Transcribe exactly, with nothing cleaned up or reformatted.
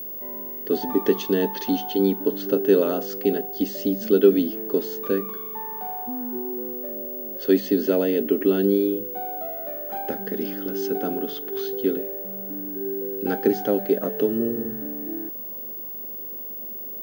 To zbytečné tříštění podstaty lásky na tisíc ledových kostek, co jsi vzala je do dlaní a tak rychle se tam rozpustily na krystalky atomů